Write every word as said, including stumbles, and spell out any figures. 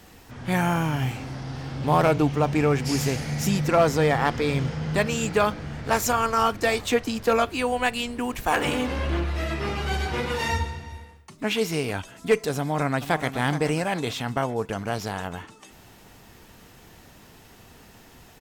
Jaj, mara dupla piros buzi, szítrazzolja apém. De Nída, leszállnak, de egy sötét alak jó megindult felém. Nos izéja, jött ez a mara nagy fekete ember, én rendesen be voltam rezelve.